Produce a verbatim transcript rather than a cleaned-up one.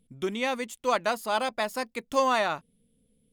ਦੁਨੀਆ ਵਿੱਚ ਤੁਹਾਡਾ ਸਾਰਾ ਪੈਸਾ ਕਿੱਥੋਂ ਆਇਆ?